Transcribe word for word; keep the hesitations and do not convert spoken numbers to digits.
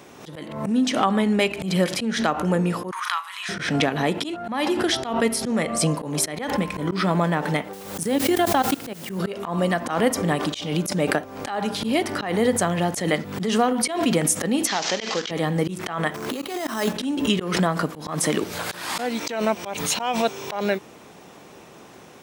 Մինչ ամեն մեկն իր հերթին շտապում է մի խորհուրդ ավելի շշնջալ Հայկին, մայրիկը շտապեցնում է զինկոմիսարիատ մեկնելու ժամանակն է։ Զենֆիրա տատիկն է գյուղի ամենատարեց բնակիչներից մեկը։ Տարիքի հետ քայլերը ծանրացել են։ Դժվարությամբ իրենց տնից հատել է Քոչարյանների տանը։ Եկել է Հայկին իր օրհնանքը փոխանցելու։ Բարի ճանապարհ, ցավը տանը